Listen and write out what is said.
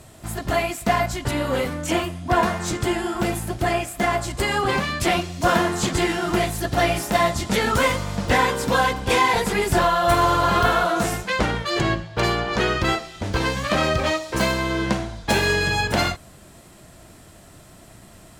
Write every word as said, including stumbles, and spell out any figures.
It's the place that you do it. Take what you do. It's the place that you do it. Take what you do. It's the place that you do it. That's what gets results.